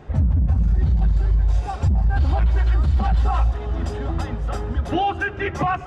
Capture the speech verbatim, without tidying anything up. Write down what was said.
Wo sind die Bastard?